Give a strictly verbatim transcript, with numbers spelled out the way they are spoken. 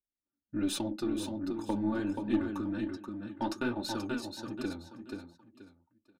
Le centaure, le Cromwell et le Comet entrèrent en service en serviteur.